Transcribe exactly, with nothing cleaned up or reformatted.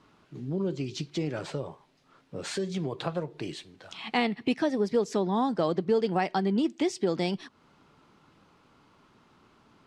무너지기 직전이라서 쓰지 못하도록 돼 있습니다. And because it was built so long ago, the building right underneath this building